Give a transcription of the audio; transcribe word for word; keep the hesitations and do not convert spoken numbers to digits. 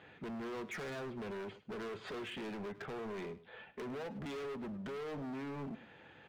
the neurotransmitters that are associated with choline. It won't be able to build new